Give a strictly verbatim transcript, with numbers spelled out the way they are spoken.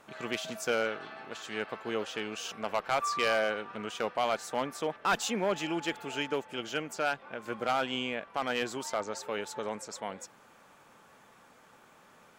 Ich rówieśnicy właściwie pakują się już na wakacje, będą się opalać w słońcu, a ci młodzi ludzie, którzy idą w pielgrzymce, wybrali Pana Jezusa za swoje wschodzące słońce.